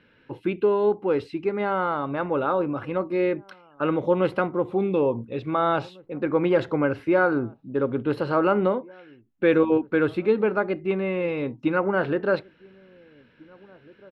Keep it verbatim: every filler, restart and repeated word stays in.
Fito, pues sí que me ha, me ha molado. Imagino que a lo mejor no es tan profundo, es más, entre comillas, comercial de lo que tú estás hablando, pero, pero sí que es verdad que tiene, tiene algunas letras